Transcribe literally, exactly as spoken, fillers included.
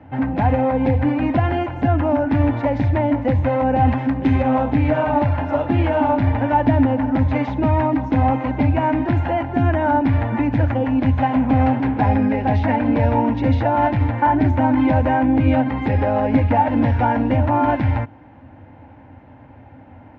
برای دیدن تو رو چشم انتظارم، بیا بیا تا بیا قدمت رو چشمام تا که بگم دوست دارم، بی تو خیلی تنها. رنگ قشنگ اون چشات هنوزم یادم میاد، صدای گرم خنده هات